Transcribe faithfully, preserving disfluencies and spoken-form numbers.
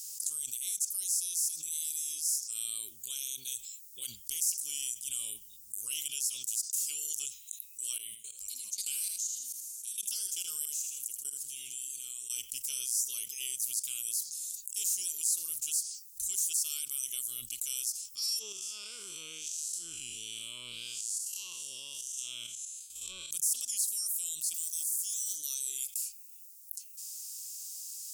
during the AIDS crisis in the eighties, uh, when when basically, you know, Reaganism just killed, like, in a, a generation. An entire generation of the queer community, you know, like, because, like, AIDS was kind of this issue that was sort of just pushed aside by the government because, oh, but some of these horror films, you know, they feel like